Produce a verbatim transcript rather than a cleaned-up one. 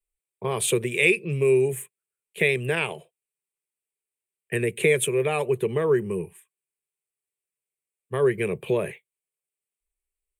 Oh, so the Ayton move came now. And they canceled it out with the Murray move. Murray going to play.